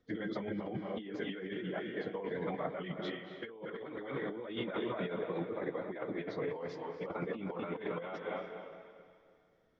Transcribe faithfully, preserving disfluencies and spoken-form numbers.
Simplemente usamos un baúl y él se vive de ella y eso es todo lo que necesitamos para estar limpios. Pero, pero bueno, recuerden que uno ahí hay una variedad de productos para que puedas cuidar tu dieta, sobre todo eso. Es bastante importante que lo veas.